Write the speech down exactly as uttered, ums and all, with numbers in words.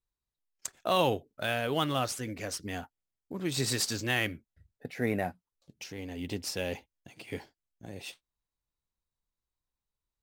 Oh, uh, one last thing, Casimir. What was your sister's name? Petrina. Petrina, you did say. Thank you. I sh